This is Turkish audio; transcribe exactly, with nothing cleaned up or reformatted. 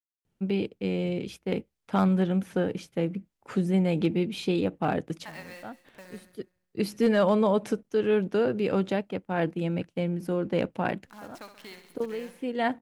bir e, işte tandırımsı işte bir kuzine gibi bir şey yapardı Ha, evet, çamurdan. evet. Üstü, üstüne onu oturttururdu. Bir ocak yapardı. Yemeklerimizi orada yapardık Ha, falan. çok keyifli duruyor. Dolayısıyla